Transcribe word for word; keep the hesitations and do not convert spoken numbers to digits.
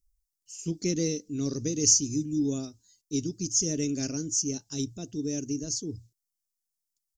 Zuk ere norbere zigilua edukitzearen garrantzia aipatu behar didazu?